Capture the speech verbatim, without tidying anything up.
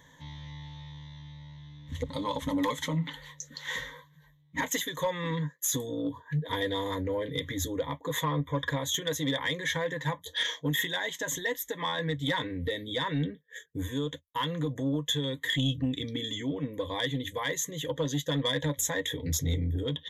Also Aufnahme läuft schon. Herzlich willkommen zu einer neuen Episode Abgefahren Podcast. Schön, dass ihr wieder eingeschaltet habt und vielleicht das letzte Mal mit Jan, denn Jan wird Angebote kriegen im Millionenbereich und ich weiß nicht, ob er sich dann weiter Zeit für uns nehmen wird.